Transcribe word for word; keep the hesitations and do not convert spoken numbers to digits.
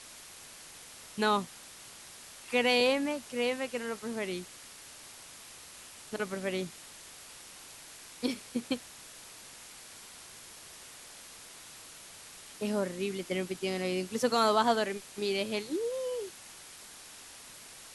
No, créeme, créeme que no lo preferí. No lo preferí. Es horrible tener un pitido en el oído. Incluso cuando vas a dormir es el...